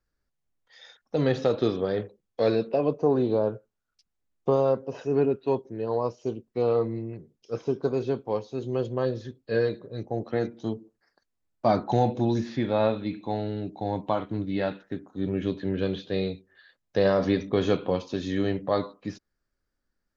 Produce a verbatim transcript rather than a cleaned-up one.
Também está tudo bem. Olha, estava-te a ligar para para saber a tua opinião acerca, hum, acerca das apostas, mas mais eh, em concreto, pá, com a publicidade e com, com a parte mediática que nos últimos anos tem, tem havido com as apostas e o impacto que isso.